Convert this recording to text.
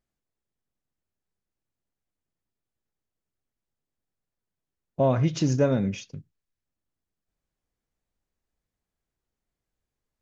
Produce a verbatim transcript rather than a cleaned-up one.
Aa, hiç izlememiştim.